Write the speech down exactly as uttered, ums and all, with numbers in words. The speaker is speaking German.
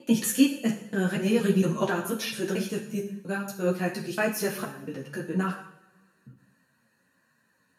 Es geht eine Regierung auch dazu, für Rechte, die Staatsbürgerlichkeit der Schweiz der Freiheit bildet, nach